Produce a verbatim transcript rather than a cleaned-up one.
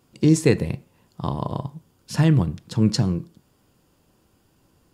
일 세대 어, 살몬 정착